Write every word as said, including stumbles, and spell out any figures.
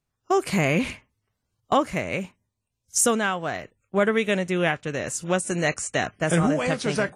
Okay. Okay. So now what? What are we going to do after this? What's the next step? That's and all who answers that